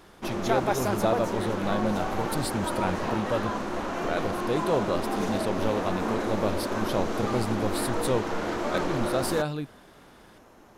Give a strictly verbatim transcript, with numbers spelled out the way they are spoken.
Dáva pozor najmä na procesnú stránku prípadu. Práve v tejto oblasti dnes obžalovaný Kotleba skúšal trpezlivosť sudcov. Ak by mu zasiahli,